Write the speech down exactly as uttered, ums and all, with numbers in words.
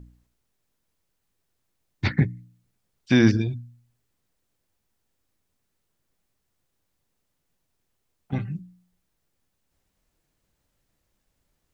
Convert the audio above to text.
Sí, sí. Ujú.